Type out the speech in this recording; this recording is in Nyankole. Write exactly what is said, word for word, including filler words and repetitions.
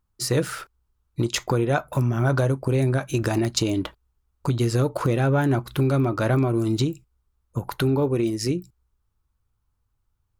UNICEF nikikorera omu mahanga garikurenga igana kyenda kugyezaho kuhwera abaana kutunga amagara marungi, okutunga oburinzi